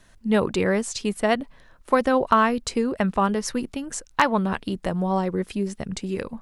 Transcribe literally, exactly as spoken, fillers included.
"No, dearest," he said, "for though I, too, am fond of sweet things, I will not eat them while I refuse them to you."